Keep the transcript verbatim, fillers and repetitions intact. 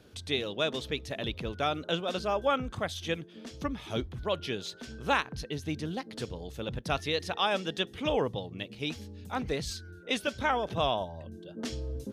deal, where we'll speak to Ellie Kildan, as well as our one question from Hope Rogers. That is the delectable Philippa Tuttiett. I am the deplorable Nick Heath, and this is the Power Pod.